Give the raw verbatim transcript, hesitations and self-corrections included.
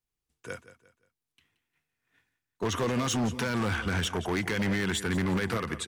Koska olen asunut täällä lähes koko ikäni, mielestäni minun ei tarvitse